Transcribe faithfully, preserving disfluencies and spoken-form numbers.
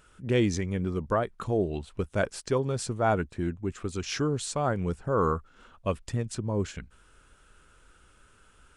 gazing into the bright coals with that stillness of attitude which was a sure sign with her of tense emotion.